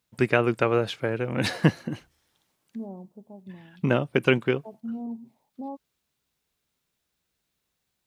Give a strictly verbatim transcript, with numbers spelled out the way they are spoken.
complicado do que estava à espera, mas... Não, por acaso não. Não? Foi tranquilo? Não, não.